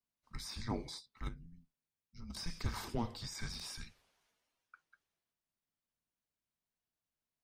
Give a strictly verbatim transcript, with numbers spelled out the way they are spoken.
Le silence de la nuit, je ne sais quel froid qui saisissait.